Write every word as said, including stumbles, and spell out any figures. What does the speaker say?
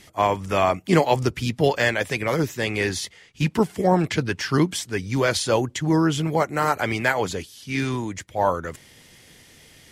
of the, you know, of the people. And I think another thing is he performed to the troops, the U S O tours and whatnot. I mean, that was a huge part of